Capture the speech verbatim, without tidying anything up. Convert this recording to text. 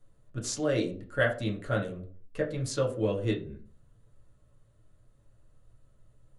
But Slade, crafty and cunning, kept himself well hidden.